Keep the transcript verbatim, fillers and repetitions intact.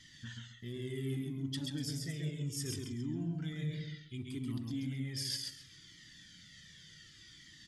eh, muchas veces en incertidumbre, en que no tienes